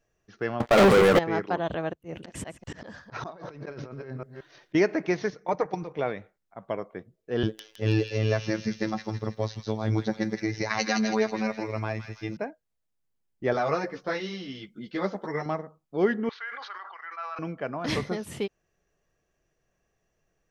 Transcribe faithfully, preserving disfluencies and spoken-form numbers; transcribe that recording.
Sistema para el sistema revertirlo. para revertirlo, exacto. Ah, está interesante. Fíjate que ese es otro punto clave, aparte. El, el, el hacer sistemas con propósito. Hay mucha gente que dice, ah, ya me voy a poner a programar y se sienta. Y a la hora de que está ahí, ¿y qué vas a programar? Uy, no sé, no se me ocurrió nada nunca, ¿no? Entonces, Sí,